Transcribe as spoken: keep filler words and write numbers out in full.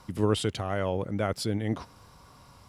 versatile, and that's an incredible